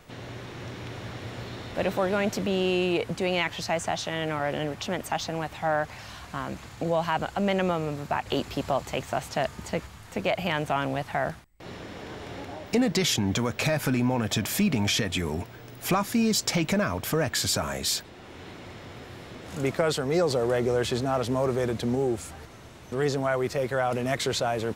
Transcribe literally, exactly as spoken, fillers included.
But if we're going to be doing an exercise session or an enrichment session with her, um, we'll have a minimum of about eight people it takes us to, to, to get hands-on with her. In addition to a carefully monitored feeding schedule, Fluffy is taken out for exercise. Because her meals are regular, she's not as motivated to move. The reason why we take her out and exercise her